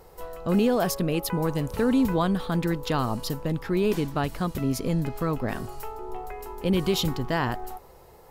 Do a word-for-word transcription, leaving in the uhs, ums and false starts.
O'Neill estimates more than three thousand one hundred jobs have been created by companies in the program. In addition to that,